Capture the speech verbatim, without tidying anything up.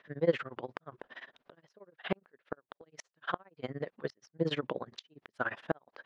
a miserable dump, but I sort of hankered for a place to hide in that was as miserable and cheap as I felt.